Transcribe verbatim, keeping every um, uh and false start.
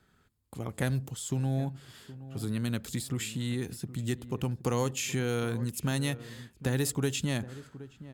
k velkému posunu. Rozhodně mi nepřísluší se pídit potom proč. Nicméně tehdy skutečně